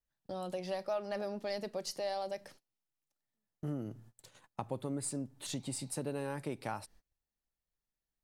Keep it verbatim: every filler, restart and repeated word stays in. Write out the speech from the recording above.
No, takže jako nevím úplně ty počty, ale tak... Hmm. A potom myslím tři tisíce jde na nějaký cast.